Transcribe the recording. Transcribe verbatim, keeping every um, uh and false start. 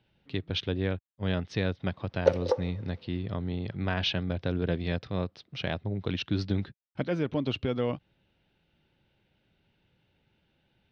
képes legyél olyan célt meghatározni neki, ami más embert előre vihet, ha saját magunkkal is küzdünk. Hát ezért pontos például